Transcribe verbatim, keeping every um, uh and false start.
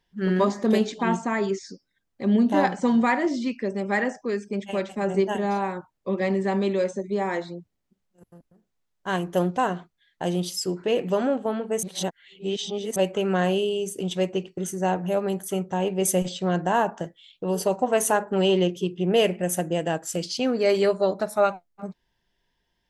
Eu Hum, posso também te entendi. passar isso. É muita, Tá, são várias dicas, né? Várias coisas que a gente pode é fazer verdade. para organizar melhor essa viagem. Ah, então tá. A gente super. Vamos, vamos ver se já. E a gente vai ter mais. A gente vai ter que precisar realmente sentar e ver certinho a data. Eu vou só conversar com ele aqui primeiro para saber a data certinho, e aí eu volto a falar.